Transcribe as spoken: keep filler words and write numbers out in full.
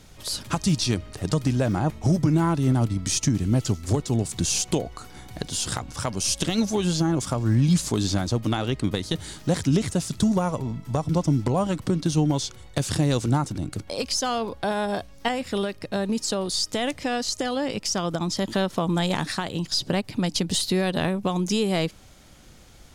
Hatice, dat dilemma. Hoe benader je nou die bestuurder? Met de wortel of de stok? Dus gaan, gaan we streng voor ze zijn of gaan we lief voor ze zijn? Zo benader ik een beetje. Leg licht even toe waar, waarom dat een belangrijk punt is om als F G over na te denken. Ik zou uh, eigenlijk uh, niet zo sterk uh, stellen. Ik zou dan zeggen van, nou ja, ga in gesprek met je bestuurder. Want die heeft